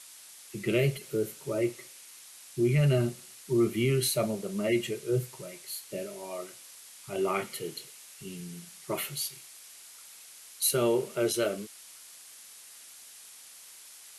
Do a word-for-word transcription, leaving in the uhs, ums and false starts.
a great earthquake. We're going to review some of the major earthquakes that are highlighted in prophecy. So as a